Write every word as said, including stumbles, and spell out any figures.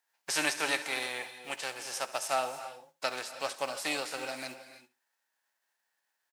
Es una historia que muchas veces ha pasado, tal vez tú has conocido seguramente.